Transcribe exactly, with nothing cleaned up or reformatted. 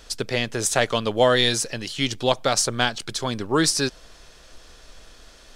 The Panthers take on the Warriors and the huge blockbuster match between the Roosters